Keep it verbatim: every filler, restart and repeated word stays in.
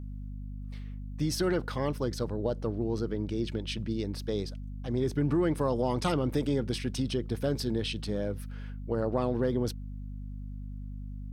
These sort of conflicts over what the rules of engagement should be in space, I mean, it's been brewing for a long time. I'm thinking of the Strategic Defense Initiative, where Ronald Reagan was